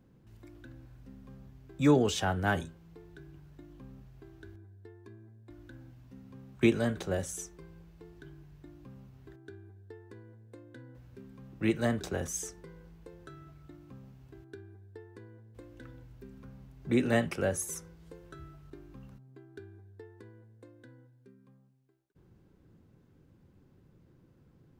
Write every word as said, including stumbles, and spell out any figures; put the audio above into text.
容赦ない relentless relentless relentless